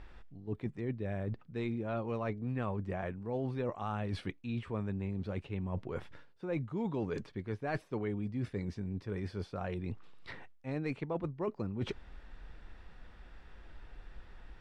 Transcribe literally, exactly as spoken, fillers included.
look at their dad. They uh, were like, no, Dad, rolls their eyes for each one of the names I came up with. So they Googled it, because that's the way we do things in today's society. And they came up with Brooklyn, which